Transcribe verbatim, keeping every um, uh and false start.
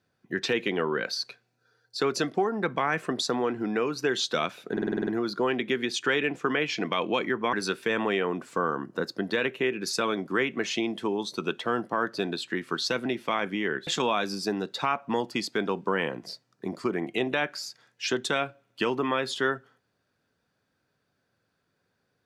you're taking a risk. So it's important to buy from someone who knows their stuff and who is going to give you straight information about what you're buying. It is a family-owned firm that's been dedicated to selling great machine tools to the turn parts industry for seventy-five years. It specializes in the top multi-spindle brands, including Index, Schutte, Gildemeister,